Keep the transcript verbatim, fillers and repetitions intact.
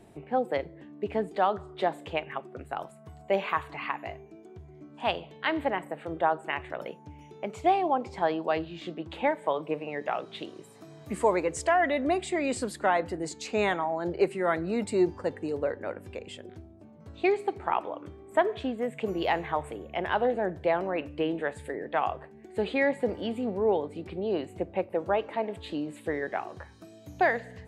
pills in because dogs just can't help themselves. They have to have it. Hey, I'm Vanessa from Dogs Naturally, and today I want to tell you why you should be careful giving your dog cheese. Before we get started, make sure you subscribe to this channel, and if you're on YouTube, click the alert notification. Here's the problem. Some cheeses can be unhealthy and others are downright dangerous for your dog. So here are some easy rules you can use to pick the right kind of cheese for your dog. First,